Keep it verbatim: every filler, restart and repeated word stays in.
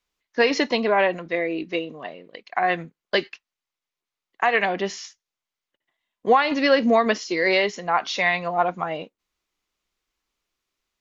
'Cause I used to think about it in a very vain way. Like I'm like I don't know, just wanting to be like more mysterious and not sharing a lot of my